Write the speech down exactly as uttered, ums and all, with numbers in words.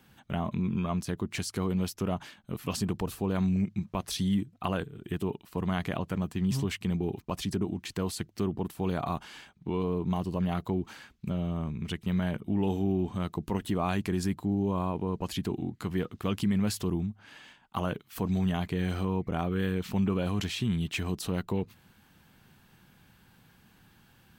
v rámci jako českého investora vlastně do portfolia patří, ale je to forma nějaké alternativní hmm. složky, nebo patří to do určitého sektoru portfolia a má to tam nějakou, řekněme, úlohu jako protiváhy k riziku a patří to k velkým investorům, ale formou nějakého právě fondového řešení, něčeho, co jako